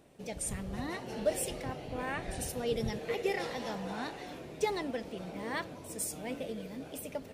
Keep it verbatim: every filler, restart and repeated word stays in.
Bijaksana, bersikaplah sesuai dengan ajaran agama, jangan bertindak sesuai keinginan istri kepala.